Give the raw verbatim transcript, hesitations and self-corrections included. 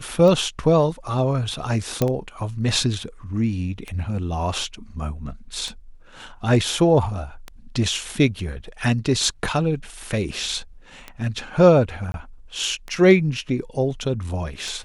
first twelve hours I thought of Missus Reed in her last moments. I saw her disfigured and discoloured face, and heard her strangely altered voice,